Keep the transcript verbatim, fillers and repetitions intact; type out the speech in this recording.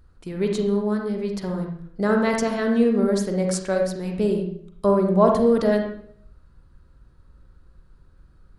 The original one every time, no matter how numerous the next strokes may be, or in what order.